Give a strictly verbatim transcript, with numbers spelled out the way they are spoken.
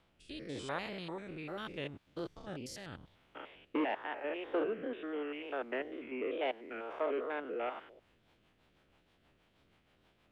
Yeah, so this is really amazing.